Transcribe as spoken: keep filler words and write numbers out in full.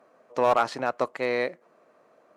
telur asin atau kayak